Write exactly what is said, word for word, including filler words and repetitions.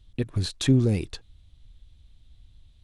It was too late.